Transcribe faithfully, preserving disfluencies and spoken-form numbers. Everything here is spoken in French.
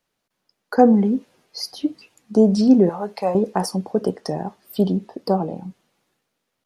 Comme lui, Stuck dédie le recueil à son protecteur, Philippe d'Orléans.